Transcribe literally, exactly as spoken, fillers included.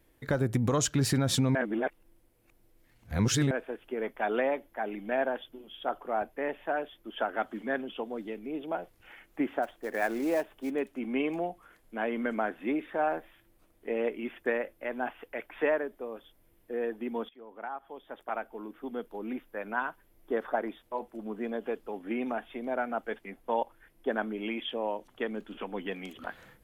Είχατε την πρόσκληση να συνομιλήσετε. Καλημέρα σας κύριε Καλέ, καλημέρα στους ακροατές σας, τους αγαπημένους ομογενείς μας της Αυστραλίας, και είναι τιμή μου να είμαι μαζί σας. Ε, είστε ένας εξαίρετος ε, δημοσιογράφος, σας παρακολουθούμε πολύ στενά και ευχαριστώ που μου δίνετε το βήμα σήμερα να απευθυνθώ και να μιλήσω και με τους ομογενείς μας.